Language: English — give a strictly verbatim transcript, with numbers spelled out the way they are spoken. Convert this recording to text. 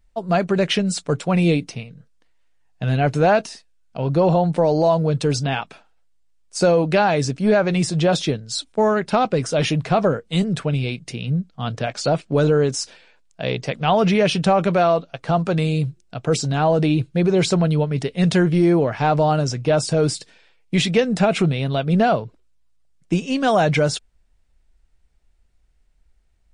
my predictions for twenty eighteen. And then after that, I will go home for a long winter's nap. So guys, if you have any suggestions for topics I should cover in twenty eighteen on Tech Stuff, whether it's a technology I should talk about, a company, a personality, maybe there's someone you want me to interview or have on as a guest host, you should get in touch with me and let me know. The email address